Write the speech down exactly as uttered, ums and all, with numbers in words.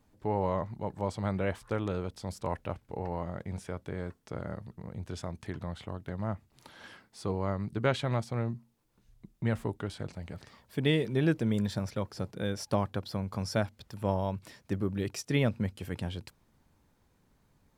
på vad, vad som händer efter livet som startup och inse att det är ett uh, intressant tillgångslag det med. Så um, det börjar kännas som en, mer fokus helt enkelt. För det, det är lite min känsla också att uh, startup som koncept var, det bubblar extremt mycket för kanske